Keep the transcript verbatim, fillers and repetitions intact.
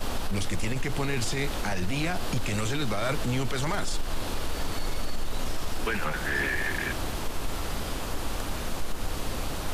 los que tienen que ponerse al día y que no se les va a dar ni un peso más? Bueno, eh...